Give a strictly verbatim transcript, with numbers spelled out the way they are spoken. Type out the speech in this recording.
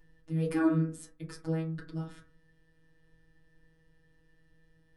"There he comes!" exclaimed Bluff.